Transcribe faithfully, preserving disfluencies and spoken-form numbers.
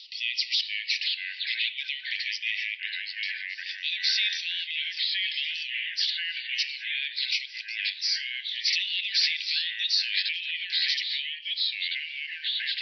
plots were spooked, with because they had other seed farms which grabbed and took the plots. Still other seed farms that saw it go, others to go.